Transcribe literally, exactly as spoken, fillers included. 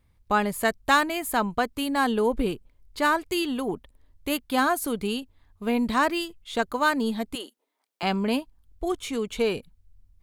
પણ સત્તાને સંપત્તિના લોભે ચાલતી લૂંટ, તે ક્યાં સુધી વેંઢારી શકવાની હતી, એમણે પૂછ્યું છે.